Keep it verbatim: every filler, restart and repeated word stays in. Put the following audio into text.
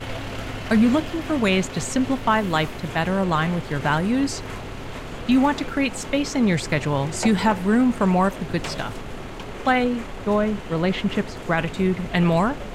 Are you looking for ways to simplify life to better align with your values? Do you want to create space in your schedule so you have room for more of the good stuff? Play, joy, relationships, gratitude, and more?